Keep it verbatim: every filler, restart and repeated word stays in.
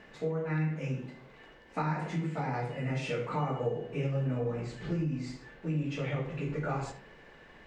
four nine eight, five two five, and that's Chicago, Illinois. Please, we need your help to get the gospel.